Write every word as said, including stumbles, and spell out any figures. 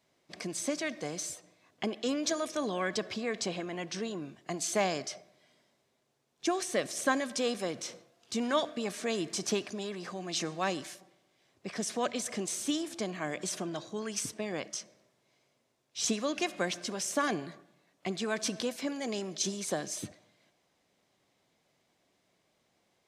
Considered this, an angel of the Lord appeared to him in a dream and said, "Joseph, son of David, do not be afraid to take Mary home as your wife, because what is conceived in her is from the Holy Spirit. She will give birth to a son, and you are to give him the name Jesus,